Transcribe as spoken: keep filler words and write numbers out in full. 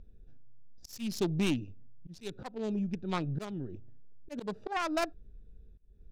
Cecil B. You see a couple of them when you get to Montgomery. Nigga, before I left